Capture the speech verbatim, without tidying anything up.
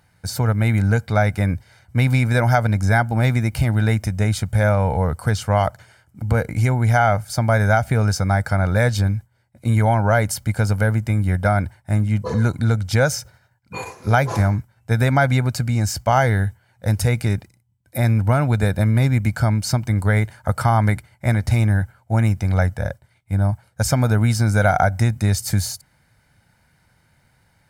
sort of maybe look like, and maybe if they don't have an example, maybe they can't relate to Dave Chappelle or Chris Rock. But here we have somebody that I feel is an icon, a legend in your own rights because of everything you've done, and you look look just like them, that they might be able to be inspired and take it and run with it and maybe become something great, a comic, entertainer, or anything like that. You know, that's some of the reasons that I, I did this to